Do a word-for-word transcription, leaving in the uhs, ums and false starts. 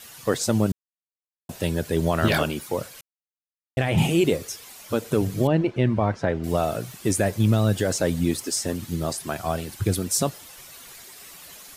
or someone thing that they want our yeah. money for. And I hate it. But the one inbox I love is that email address I use to send emails to my audience, because when some